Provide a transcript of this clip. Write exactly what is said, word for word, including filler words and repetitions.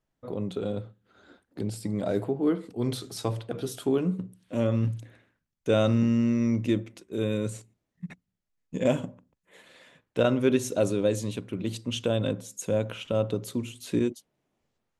und äh, günstigen Alkohol und Soft-Air-Pistolen. Ähm, dann gibt es, ja, dann würde ich, also weiß ich nicht, ob du Liechtenstein als Zwergstaat dazu zählst.